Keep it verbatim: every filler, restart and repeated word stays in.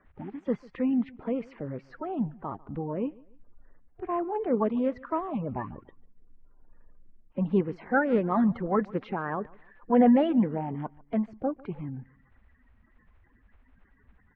"That is a strange place for a swing," thought the boy, "but I wonder what he is crying about." And he was hurrying on towards the child when a maiden ran up and spoke to him.